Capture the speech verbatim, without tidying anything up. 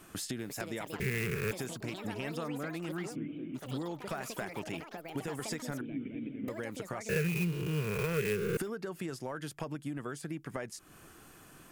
Students have the opportunity to participate in hands-on learning and research with world-class faculty, with over six hundred programs across. Philadelphia's largest public university provides